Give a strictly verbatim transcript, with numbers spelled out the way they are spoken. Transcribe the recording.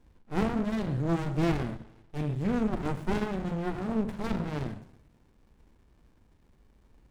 All men who are there, and you are falling on your own covenant.